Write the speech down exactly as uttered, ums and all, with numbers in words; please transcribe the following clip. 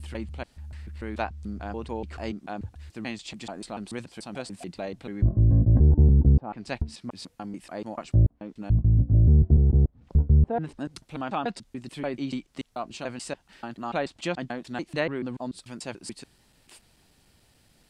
three play through that um, or talk aim um the range changes like slums rhythm through some person feed play play can take um with a much no third play my part to the trade easy the up seven seven nine place just I don't know they room the on seven seven